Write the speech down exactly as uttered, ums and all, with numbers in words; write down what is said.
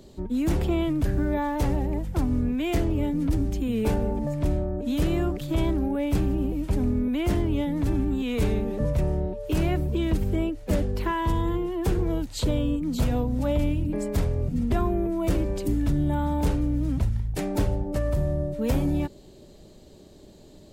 You can cry a million tears, you can wait a million years. If you think that time will change your ways, don't wait too long. When you're